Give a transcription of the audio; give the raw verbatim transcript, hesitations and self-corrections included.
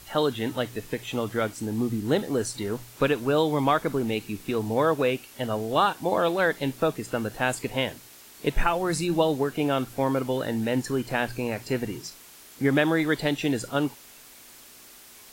intelligent like the fictional drugs in the movie Limitless do, but it will remarkably make you feel more awake and a lot more alert and focused on the task at hand. It powers you while working on formidable and mentally tasking activities. Your memory retention is un-